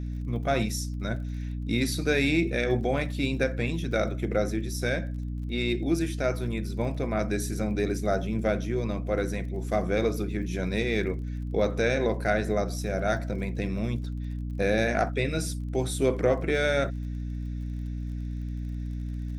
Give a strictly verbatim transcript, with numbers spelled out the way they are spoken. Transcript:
no país, né? E isso daí, é, o bom é que independe da, do que o Brasil disser, e os Estados Unidos vão tomar a decisão deles lá de invadir ou não, por exemplo, favelas do Rio de Janeiro, ou até locais lá do Ceará, que também tem muito, é, apenas por sua própria